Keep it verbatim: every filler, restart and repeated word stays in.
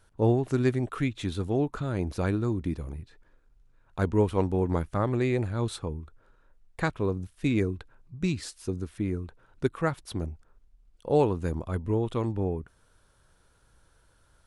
All the living creatures of all kinds I loaded on it. I brought on board my family and household, cattle of the field, beasts of the field, the craftsmen, all of them I brought on board.